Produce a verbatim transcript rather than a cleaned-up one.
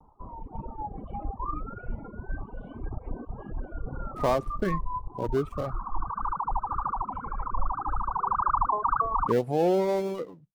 Faço sim, pode deixar. Eu vou